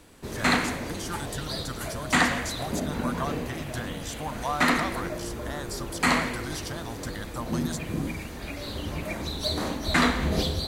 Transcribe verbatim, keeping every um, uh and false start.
Be sure to tune into the Georgia Tech Sports Network on game days for live coverage. And subscribe to this channel to get the latest.